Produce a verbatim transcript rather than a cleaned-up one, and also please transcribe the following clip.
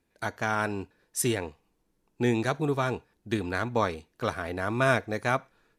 อาการเสี่ยงหนึ่งครับคุณผู้ฟังดื่มน้ำบ่อยกระหายน้ำมากนะครับ